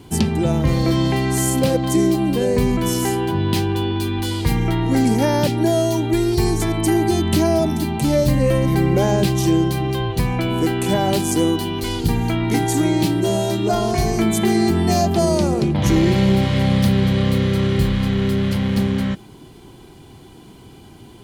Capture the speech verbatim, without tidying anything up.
Blind, slept in late. We had no reason to get complicated. Imagine the chasm between the lines we never drew.